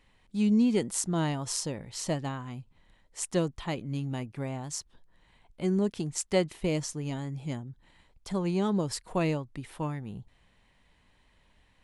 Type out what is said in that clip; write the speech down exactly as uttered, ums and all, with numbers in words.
"You needn't smile, sir," said I, still tightening my grasp, and looking steadfastly on him till he almost quailed before me.